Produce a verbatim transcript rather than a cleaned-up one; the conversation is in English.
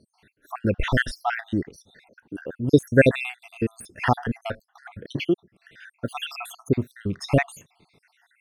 in the past five years. This vetting is happening at the point of entry. The process includes through text,